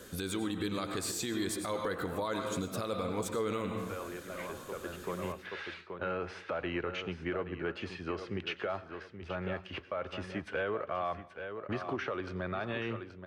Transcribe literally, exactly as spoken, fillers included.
There's already been like a serious outbreak of violence from the Taliban. What's going on? Starý ročník výroby dvetisícosem za nejakých pár tisíc eur a vyskúšali sme na nej